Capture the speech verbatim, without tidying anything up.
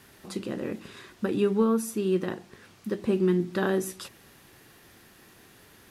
together, but you will see that the pigment does